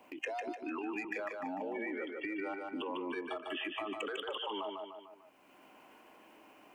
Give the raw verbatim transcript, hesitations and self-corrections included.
lúdica, muy divertida, donde participan tres personas